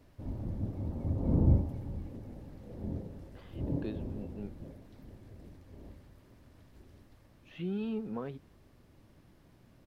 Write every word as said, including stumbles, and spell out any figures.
Entonces, sí, May.